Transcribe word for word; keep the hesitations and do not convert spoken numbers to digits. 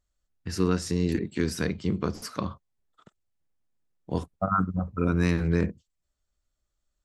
へそ出しにじゅうきゅうさい、金髪か。わからんな、それは年齢。